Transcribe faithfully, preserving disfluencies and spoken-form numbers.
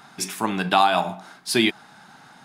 from the dial. So you